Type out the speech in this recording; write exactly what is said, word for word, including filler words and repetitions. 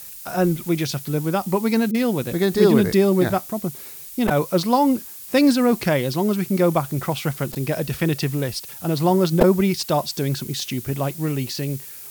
And we just have to live with that. But we're going to deal with it. We're going to deal we're with, gonna deal with yeah. that problem. You know, as long things are okay, as long as we can go back and cross-reference and get a definitive list, and as long as nobody starts doing something stupid like releasing